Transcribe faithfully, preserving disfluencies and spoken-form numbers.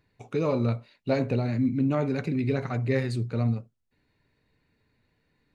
وكده ولا لا؟ انت لا من نوع الاكل بيجي لك على الجاهز والكلام ده؟